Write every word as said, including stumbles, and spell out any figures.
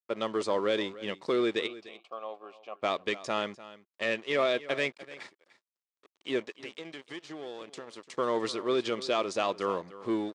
the numbers already. You know, clearly the eighteen turnovers jump out big time. And, you know, I, I think, you know, the, the individual in terms of turnovers that really jumps out is Al Durham, who